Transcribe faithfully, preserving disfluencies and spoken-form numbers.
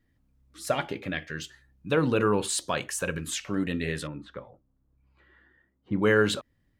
socket connectors. They're literal spikes that have been screwed into his own skull. He wears